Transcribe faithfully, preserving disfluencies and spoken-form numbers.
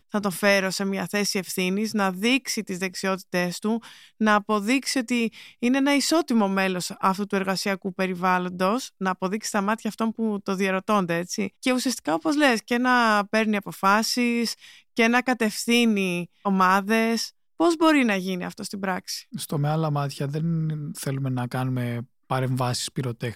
θα το φέρω σε μια θέση ευθύνης, να δείξει τις δεξιότητές του, να αποδείξει ότι είναι ένα ισότιμο μέλος αυτού του εργασιακού περιβάλλοντος, να αποδείξει στα μάτια αυτών που το διαρωτώνται, έτσι. Και ουσιαστικά, όπως λες, και να παίρνει αποφάσεις και να κατευθύνει ομάδες. Πώς μπορεί να γίνει αυτό στην πράξη? Στο με άλλα μάτια δεν θέλουμε να κάνουμε παρεμβάσεις πυροτέχνης